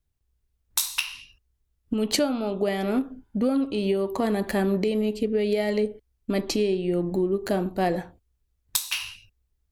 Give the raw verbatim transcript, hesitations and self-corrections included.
Mucomo gweno dwong i yo kona ka Mdini ki bene yali ma tye i yo gulu Kampala.